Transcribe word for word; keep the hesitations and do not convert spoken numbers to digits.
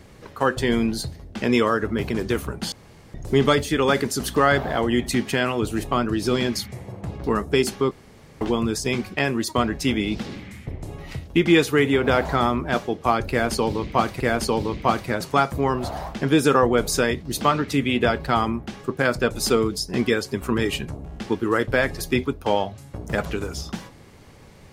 cartoons, and the art of making a difference. We invite you to like and subscribe. Our YouTube channel is Responder Resilience. We're on Facebook, Wellness Incorporated, and Responder T V. B B S radio dot com, Apple Podcasts, all the podcasts, all the podcast platforms, and visit our website, responder t v dot com, for past episodes and guest information. We'll be right back to speak with Paul after this.